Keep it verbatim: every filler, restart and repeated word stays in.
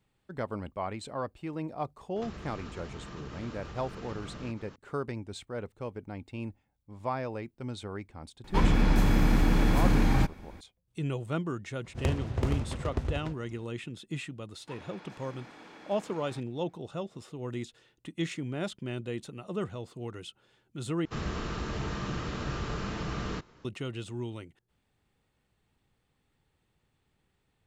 Government bodies are appealing a Cole County judge's ruling that health orders aimed at curbing the spread of COVID nineteen violate the Missouri Constitution. In November, Judge Daniel Green struck down regulations issued by the state health department authorizing local health authorities to issue mask mandates and other health orders. Missouri the judge's ruling.